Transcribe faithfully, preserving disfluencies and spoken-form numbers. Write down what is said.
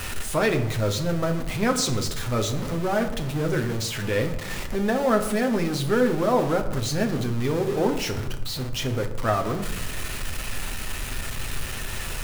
fighting cousin and my handsomest cousin arrived together yesterday, and now our family is very well represented in the old orchard, said Chebec proudly.